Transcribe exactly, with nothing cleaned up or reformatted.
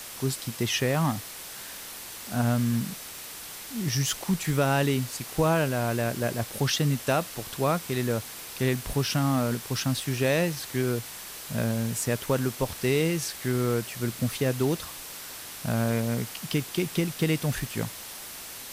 cause qui t'est chère. Euh, jusqu'où tu vas aller? C'est quoi la, la, la, la prochaine étape pour toi? Quel est le, quel est le prochain, euh, le prochain sujet? Est-ce que euh, c'est à toi de le porter? Est-ce que tu veux le confier à d'autres? euh, quel, quel, quel est ton futur?